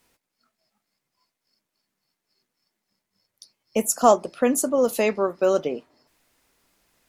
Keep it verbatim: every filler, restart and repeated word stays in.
It's called the principle of favorability.